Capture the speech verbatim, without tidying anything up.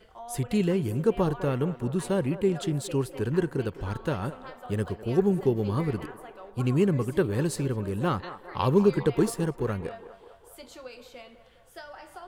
சிட்டில எங்க பார்த்தாலும் புதுசா ரீடெயில் செயின் ஸ்டோர்ஸ் திறந்திருக்கிறத பார்த்தா எனக்கு கோபம் கோபமா வருது. இனிமே நம்மகிட்ட வேலை செய்றவங்க எல்லாம் அவங்க கிட்ட போய் சேரப் போறாங்க.